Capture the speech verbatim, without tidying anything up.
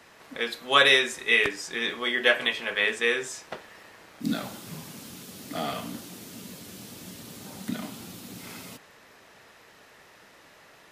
It's what is is. What your definition of is is? No. Um...